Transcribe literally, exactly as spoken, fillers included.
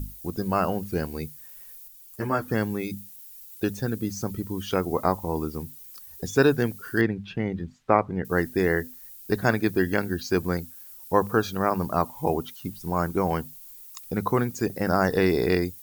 within my own family. In my family, there tend to be some people who struggle with alcoholism. Instead of them creating change and stopping it right there, they kind of give their younger sibling or a person around them alcohol, which keeps the line going. And according to N I A A,